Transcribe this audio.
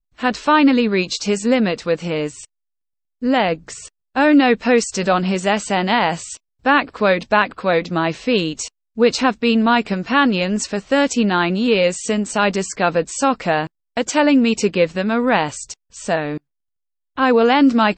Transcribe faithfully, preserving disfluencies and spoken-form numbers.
had finally reached his limit with his legs. Ono posted on his S N S, backquote, backquote, "My feet, which have been my companions for thirty-nine years since I discovered soccer, are telling me to give them a rest, so I will end my